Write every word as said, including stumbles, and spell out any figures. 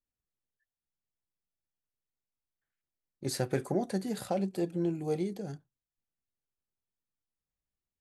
Il s'appelle comment t'as dit? Khalid ibn al-Walid?